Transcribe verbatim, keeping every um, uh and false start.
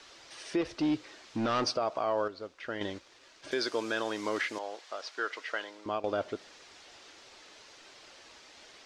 fifty nonstop hours of training, physical, mental, emotional, uh, spiritual training, modeled after